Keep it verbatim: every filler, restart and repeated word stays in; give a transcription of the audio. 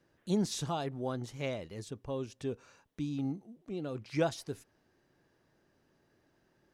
inside one's head as opposed to being, you know, just the